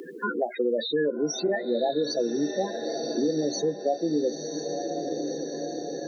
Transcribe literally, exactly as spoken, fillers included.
La Federació de Rússia i Aràbia Saudita tenen el seu propi director.